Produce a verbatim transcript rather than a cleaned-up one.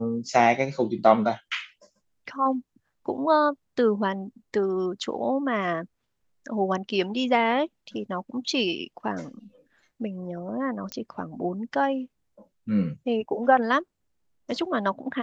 xa cái khu trung tâm ta? Không, cũng ờ, từ hoàn từ chỗ mà Hồ Hoàn Kiếm đi ra ấy, thì nó cũng chỉ khoảng, mình nhớ là nó chỉ khoảng bốn cây, Ừ. thì cũng gần lắm. Nói chung là nó cũng khá